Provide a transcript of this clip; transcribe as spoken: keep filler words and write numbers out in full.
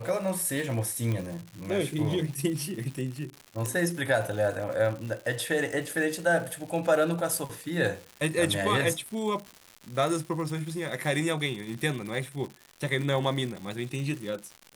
que ela não seja mocinha, né? Mas, não, eu tipo, entendi, eu entendi, eu entendi. Não sei explicar, tá ligado? É, é, é, diferente, é diferente da... Tipo, comparando com a Sofia... É, é, tipo, é tipo, a, dadas as proporções, tipo assim, a Karine é alguém, eu entendo, não é tipo... Que a Karine não é uma mina, mas eu entendi, tá ligado?